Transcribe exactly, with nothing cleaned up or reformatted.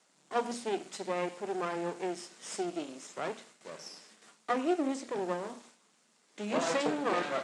Obviously, today, Putumayo is C Ds, right? Yes. Are you musical at all? Do you well, sing? Or?